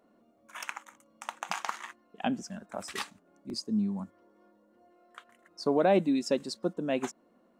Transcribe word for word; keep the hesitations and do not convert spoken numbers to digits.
I'm just going to toss this one. Use the new one. So what I do is I just put the magazine